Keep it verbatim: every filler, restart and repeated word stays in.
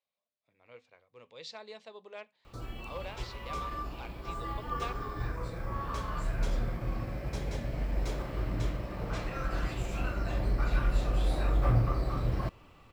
Manuel Fraga. Bueno, pues esa Alianza Popular ahora se llama Partido Popular.